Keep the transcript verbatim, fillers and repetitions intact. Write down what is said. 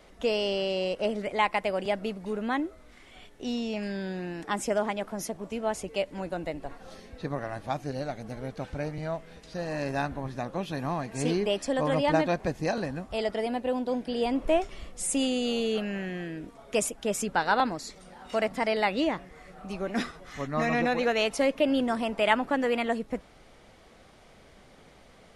que es la categoría V I P Gourmand, y mmm, han sido dos años consecutivos, así que muy contentos. Sí, porque no es fácil, ¿eh? La gente cree que estos premios se dan como si tal cosa y no, hay que sí, ir de hecho, el otro con día unos platos me, especiales, ¿no? El otro día me preguntó un cliente si que, que si pagábamos por estar en la guía. Digo, no, pues no, no, no, no, no digo, de hecho es que ni nos enteramos cuando vienen los inspectores.